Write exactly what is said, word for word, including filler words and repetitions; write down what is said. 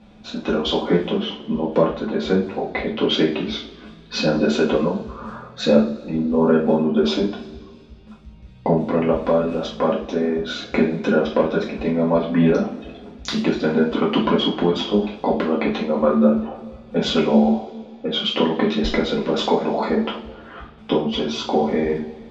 entre los objetos no parte de Z, objetos X, sean de Z o no, sean ignora el bonus de Z, compra la par, las partes que entre las partes que tengan más vida y que estén dentro de tu presupuesto, compra la que tenga más daño. Eso, lo, eso es todo lo que tienes que hacer para escoger objeto. Entonces coge